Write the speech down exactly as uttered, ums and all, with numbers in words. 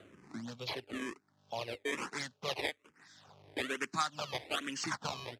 University or the any project in the Department of Farming System